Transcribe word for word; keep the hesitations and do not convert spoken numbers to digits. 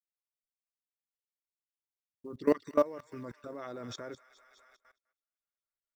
وتروح تدوّر في المكتبة على مش عارف